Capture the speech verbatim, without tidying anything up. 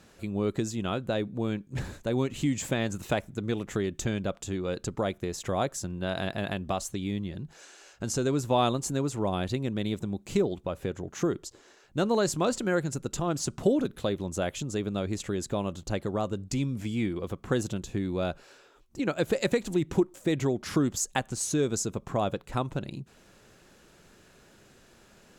workers, you know, they weren't they weren't huge fans of the fact that the military had turned up to uh, to break their strikes and, uh, and and bust the union. And so there was violence and there was rioting, and many of them were killed by federal troops. Nonetheless, most Americans at the time supported Cleveland's actions, even though history has gone on to take a rather dim view of a president who, uh, you know, eff- effectively put federal troops at the service of a private company.